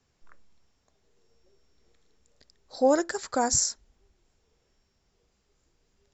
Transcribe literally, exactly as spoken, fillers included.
хоры кавказ